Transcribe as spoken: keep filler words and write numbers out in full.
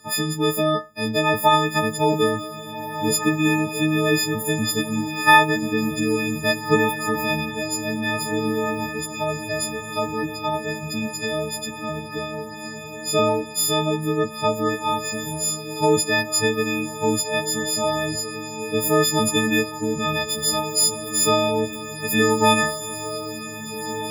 Actions without identifying the folder. This could be an accumulation of things that you haven't been doing that could have prevented us, and now for the end of this podcast recovery topic details to come through. So, some of the recovery options: post-activity, post-exercise. The first one's going to be a cool down exercise. So, if you're a runner,